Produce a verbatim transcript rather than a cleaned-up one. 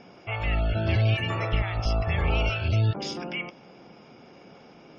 They're eating the cats. They're eating the people.